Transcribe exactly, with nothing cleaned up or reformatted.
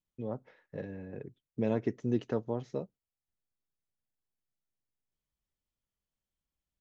var. Ee, merak ettiğinde kitap varsa.